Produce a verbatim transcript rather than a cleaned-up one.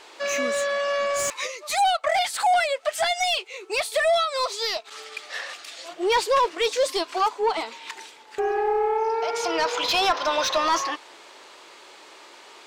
Чё? Чё происходит, пацаны? Мне стрёмно уже. У меня снова предчувствие плохое. Это сильное включение, потому что у нас...